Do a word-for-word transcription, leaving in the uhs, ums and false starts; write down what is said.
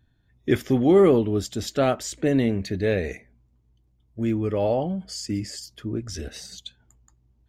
If the world was to stop spinning today, we would all cease to exist.